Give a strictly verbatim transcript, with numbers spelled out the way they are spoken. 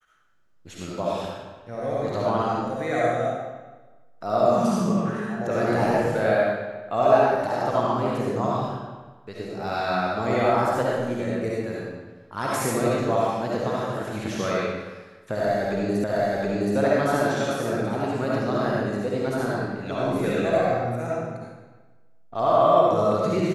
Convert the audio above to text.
مش من البحر. يا راجل ده من وطبعا الطبيعة بقى. اه طب انت عارف اه آه، لا انت عارف طبعا ميه النهر بتبقى ميه عذبه تقيله جدا، عكس ميه البحر. ميه البحر خفيفه شويه. فبالنسبه بالنسبه لك مثلا الشخص لما بيتعلم في ميه النهر، انا بالنسبه لي مثلا العوم في ال بيغرق، أنا فاهمك. اه اه ب- بطير